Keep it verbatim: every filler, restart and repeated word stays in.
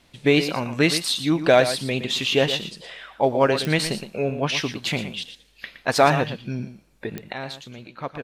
based on lists you guys made of suggestions, or what is missing, or what should be changed. As I have been asked to make a copy